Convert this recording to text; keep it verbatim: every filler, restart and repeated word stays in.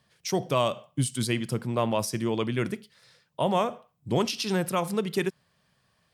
çok daha üst düzey bir takımdan bahsediyor olabilirdik. Ama Doncic'in etrafında bir kere